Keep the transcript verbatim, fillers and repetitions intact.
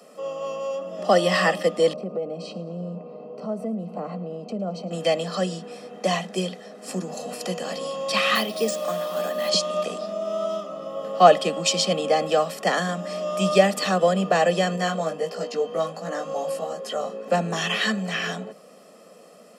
پای حرف دل که بنشینی تازه میفهمی چه ناشنیدنی هایی در دل فرو خفته داری که هرگز آنها را نشنیده ای. حال که گوش شنیدن یافتم دیگر توانی برایم نمانده تا جبران کنم مافات را و مرهم نهم